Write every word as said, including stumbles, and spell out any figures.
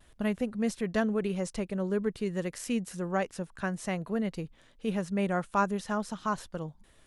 But I think Mister Dunwoody has taken a liberty that exceeds the rights of consanguinity. He has made our father's house a hospital.